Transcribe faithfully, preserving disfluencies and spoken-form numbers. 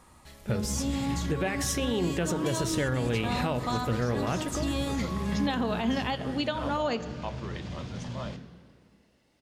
Posts. The vaccine doesn't necessarily help with the neurological? No, and I, we don't know. Ex- operate on this line.